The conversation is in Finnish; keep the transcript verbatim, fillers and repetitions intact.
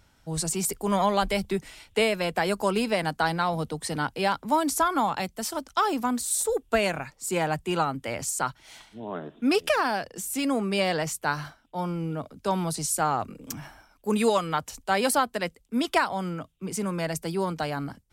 Siis kun ollaan tehty T V:tä joko livenä tai nauhoituksena. Ja voin sanoa, että sä oot aivan super siellä tilanteessa. Moi. Mikä sinun mielestä on tommosissa, kun juonnat, tai jos ajattelet, mikä on sinun mielestä juontajan